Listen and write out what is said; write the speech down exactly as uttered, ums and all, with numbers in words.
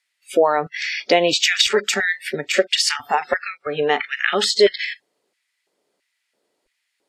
Forum. Denny's just returned from a trip to South Africa where he met with ousted